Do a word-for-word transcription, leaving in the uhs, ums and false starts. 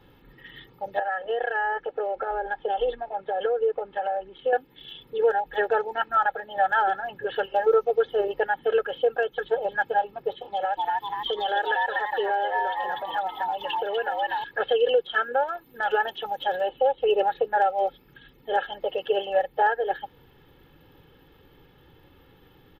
contra la guerra que provocaba el nacionalismo, contra el odio, contra la división. Y bueno, creo que algunos no han aprendido nada, ¿no? Incluso el Día de Europa pues se dedican a hacer lo que siempre ha hecho el nacionalismo, que es señalar, señalar las capacidades de los que no pensamos en ellos. Pero bueno, bueno, a seguir luchando, nos lo han hecho muchas veces, seguiremos siendo la voz de la gente que quiere libertad, de la gente